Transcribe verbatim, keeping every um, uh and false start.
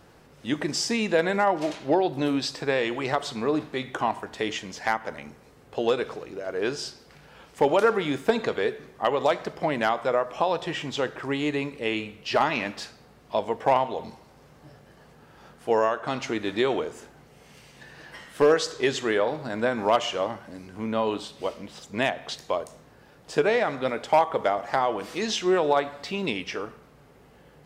You can see that in our world news today, we have some really big confrontations happening, politically, that is. For whatever you think of it, I would like to point out that our politicians are creating a giant of a problem for our country to deal with. First Israel, and then Russia, and who knows what's next. But today I'm going to talk about how an Israelite teenager